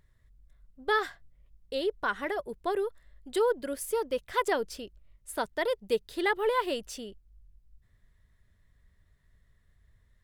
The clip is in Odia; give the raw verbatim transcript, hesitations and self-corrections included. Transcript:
ବାଃ! ଏଇ ପାହାଡ଼ ଉପରୁ ଯୋଉ ଦୃଶ୍ୟ ଦେଖାଯାଉଛି, ସତରେ ଦେଖିଲା ଭଳିଆ ହେଇଛି ।